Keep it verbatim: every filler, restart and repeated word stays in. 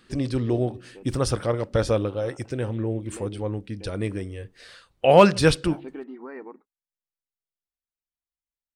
इतनी जो लोगों, इतना सरकार का पैसा लगा है, इतने हम लोगों की फौज वालों की जाने गई हैं, ऑल जस्ट टू